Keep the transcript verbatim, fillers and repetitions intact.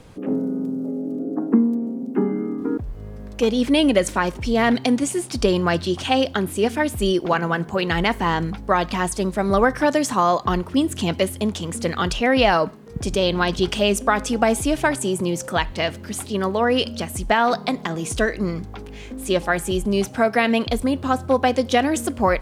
Good evening, it is five p.m. and this is Today in Y G K on C F R C one oh one point nine F M, broadcasting from Lower Carruthers Hall on Queen's Campus in Kingston, Ontario. Today in Y G K is brought to you by C F R C's News Collective, Christina Laurie, Jesse Bell, and Ellie Sturton. C F R C's news programming is made possible by the generous support